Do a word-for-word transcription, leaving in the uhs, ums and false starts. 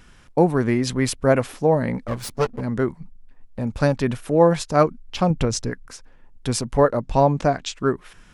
Over these we spread a flooring of split bamboo, and planted four stout chunta sticks to support a palm-thatched roof.